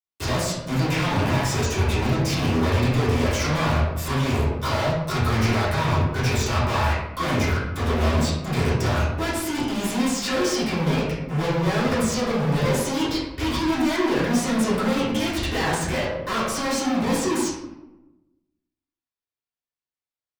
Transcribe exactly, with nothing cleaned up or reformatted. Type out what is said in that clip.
Plus, you can count on access to a committed team ready to go the extra mile for you. Call, click Grainger dot com, or just stop by. Grainger, for the ones who get it done. What's the easiest choice you can make? Window instead of middle seat? Picking a vendor who sends a great gift basket? Outsourcing business